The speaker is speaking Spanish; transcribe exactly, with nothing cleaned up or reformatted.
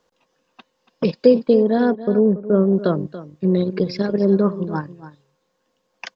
Está integrada por un frontón, en el que se abren dos vanos.